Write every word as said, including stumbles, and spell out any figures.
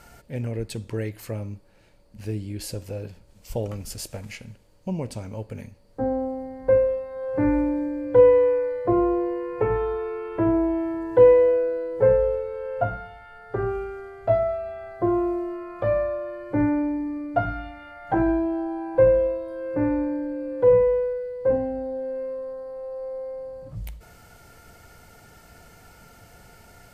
in order to break from the use of the falling suspension. One more time, opening.